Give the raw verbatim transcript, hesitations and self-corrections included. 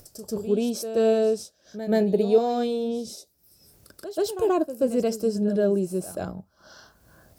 terroristas, mandriões. Vamos parar de fazer esta generalização.